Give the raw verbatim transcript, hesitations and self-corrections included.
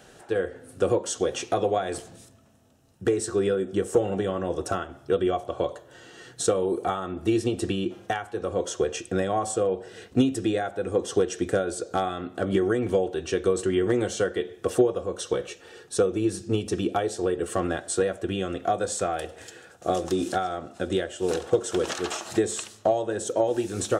after the hook switch. Otherwise, basically, your phone will be on all the time. It'll be off the hook. So um, these need to be after the hook switch, and they also need to be after the hook switch because um, of your ring voltage that goes through your ringer circuit before the hook switch. So these need to be isolated from that. So they have to be on the other side of the um, of the actual hook switch. Which this all this all these instructions.